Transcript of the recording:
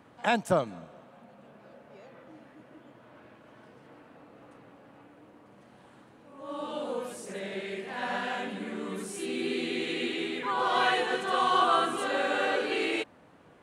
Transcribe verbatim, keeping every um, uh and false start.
Anthem.